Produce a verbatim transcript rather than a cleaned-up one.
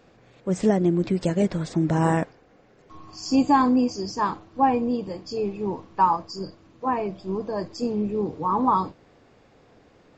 维斯兰的木头加给他送班。西藏历史上外力的介入导致外族的进入往往